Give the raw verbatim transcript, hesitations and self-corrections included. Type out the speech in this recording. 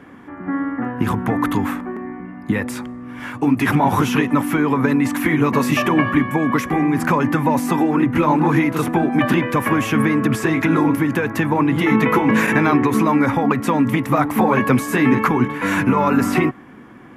Ich hab Bock drauf. Jetzt. Und ich mache einen Schritt nach vorne, wenn ich das Gefühl habe, dass ich stehen bleib. Wogensprung ins kalte Wasser ohne Plan, wohin das Boot mich treibt. Hab frischen Wind im Segel und will dort hin, wo nicht jeder kommt. Ein endlos langer Horizont, weit weg von all dem Szenekult. Lass alles hin.